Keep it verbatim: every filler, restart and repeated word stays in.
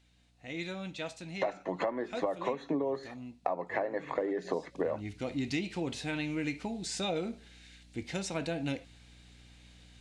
Hey doing, Justin here. Das Programm ist zwar kostenlos, aber keine freie Software. You've got your decor turning really cool, so because I don't know